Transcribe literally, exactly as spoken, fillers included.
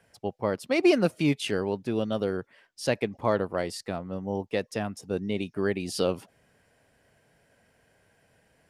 parts. Maybe in the future we'll do another second part of Rice Gum, and we'll get down to the nitty gritties of